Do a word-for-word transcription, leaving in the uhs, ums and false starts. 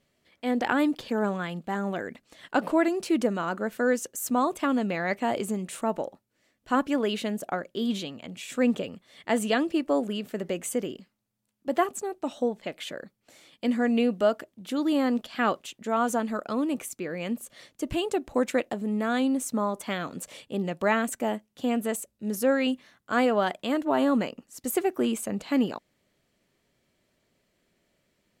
And I'm Caroline Ballard. According to demographers, small-town America is in trouble. Populations are aging and shrinking as young people leave for the big city. But that's not the whole picture. In her new book, Julianne Couch draws on her own experience to paint a portrait of nine small towns in Nebraska, Kansas, Missouri, Iowa, and Wyoming, specifically Centennial.